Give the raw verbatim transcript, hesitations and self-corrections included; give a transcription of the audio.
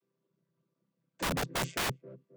Ты беспощаден.